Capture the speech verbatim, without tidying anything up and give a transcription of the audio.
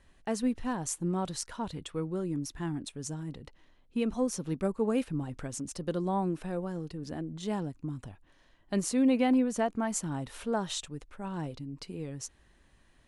As we passed the modest cottage where William's parents resided, he impulsively broke away from my presence to bid a long farewell to his angelic mother, and soon again he was at my side, flushed with pride and tears.